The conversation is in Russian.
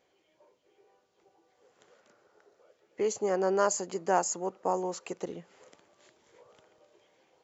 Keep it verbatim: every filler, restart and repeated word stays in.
песня ананас адидас вот полоски три